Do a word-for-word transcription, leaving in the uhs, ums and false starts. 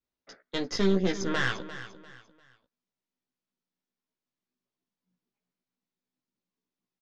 into his mouth.